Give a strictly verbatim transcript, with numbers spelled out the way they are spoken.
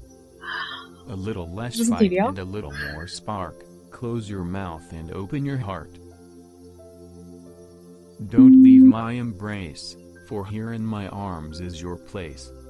A little less fight and a little more spark. Close your mouth and open your heart. Don't leave my embrace, for here in my arms is your place.